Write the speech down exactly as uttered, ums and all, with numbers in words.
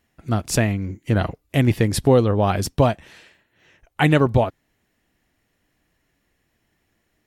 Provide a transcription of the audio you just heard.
I'm not saying, you know, anything spoiler wise, but I never bought